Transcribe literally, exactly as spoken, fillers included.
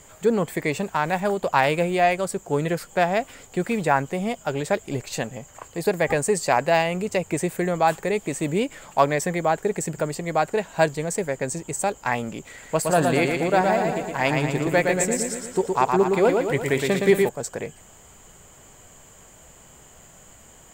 जो नोटिफिकेशन आना है वो तो आएगा ही आएगा, उसे कोई नहीं रोक सकता है, क्योंकि जानते हैं अगले साल इलेक्शन है, तो इस बार वैकेंसीज ज़्यादा आएंगी। चाहे किसी फील्ड में बात करें, किसी भी ऑर्गेनाइजेशन की बात करें, किसी भी कमीशन की बात करें, हर जगह से वैकेंसीज इस साल आएंगी। बस थोड़ा लेट हो रहा है लेकिन आएंगी जरूर वैकेंसीज, तो आप लोग केवल प्रिपरेशन पे फोकस करें।